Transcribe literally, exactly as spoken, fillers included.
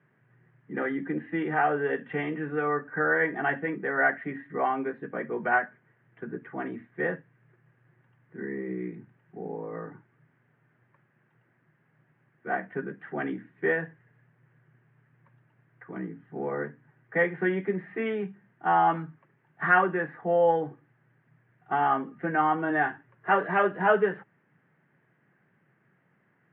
you know, you can see how the changes are occurring, and I think they're actually strongest if I go back to the twenty-fifth. Three, four, back to the twenty-fifth, twenty-fourth. Okay, so you can see um, how this whole um, phenomena, how, how, how this